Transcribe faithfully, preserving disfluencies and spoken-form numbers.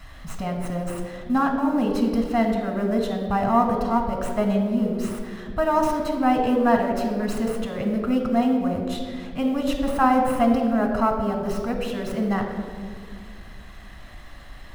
stances, not only to defend her religion by all the topics then in use, but also to write a letter to her sister in the Greek language, in which, besides sending her a copy of the Scriptures in that